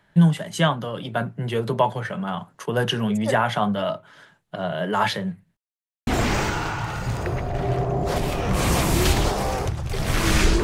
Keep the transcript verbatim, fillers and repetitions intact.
运动选项都一般，你觉得都包括什么啊？除了这种瑜伽上的呃拉伸，